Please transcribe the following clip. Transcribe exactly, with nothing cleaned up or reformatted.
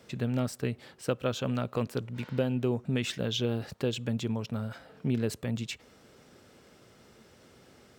siedemnastej zapraszam na koncert Big Bandu. Myślę, że też będzie można mile spędzić